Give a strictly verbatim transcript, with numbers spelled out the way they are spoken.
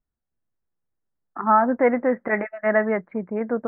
हाँ तो तेरी तो स्टडी वगैरह भी अच्छी थी, तो तो